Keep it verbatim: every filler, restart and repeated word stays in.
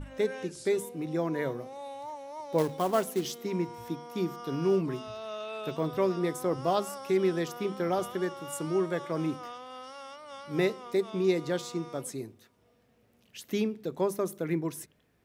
tetë pikë pesë milion euro. Por pavarësisht shtimit fiktiv të numrit të kontrollit mjekësor bazë, kemi dhe shtim të rasteve të sëmurëve kronik me tetë mijë e gjashtëqind pacientë. Shtim të kostos të rimbursimit.